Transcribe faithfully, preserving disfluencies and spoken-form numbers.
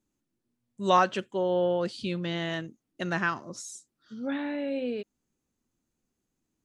logical human in the house. Right.